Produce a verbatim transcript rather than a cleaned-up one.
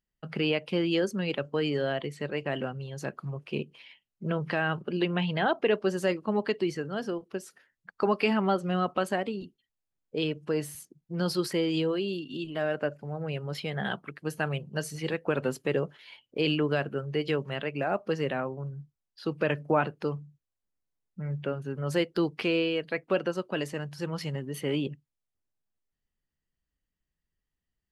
No creía que Dios me hubiera podido dar ese regalo a mí, o sea, como que nunca lo imaginaba, pero pues es algo como que tú dices, ¿no? Eso pues como que jamás me va a pasar y eh, pues nos sucedió y, y la verdad como muy emocionada porque pues también, no sé si recuerdas, pero el lugar donde yo me arreglaba pues era un super cuarto. Entonces, no sé, ¿tú qué recuerdas o cuáles eran tus emociones de ese día?